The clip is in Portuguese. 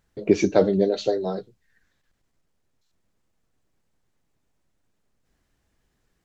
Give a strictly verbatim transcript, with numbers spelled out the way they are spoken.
Porque você está vendendo a sua imagem.